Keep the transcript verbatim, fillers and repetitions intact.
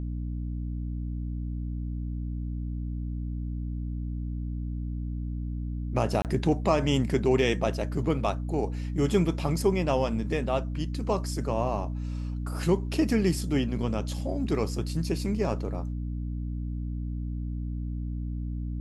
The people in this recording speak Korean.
맞아. 그 도파민 그 노래 맞아. 그건 맞고 요즘 그 방송에 나왔는데 나 비트박스가 그렇게 들릴 수도 있는 거나 처음 들었어. 진짜 신기하더라.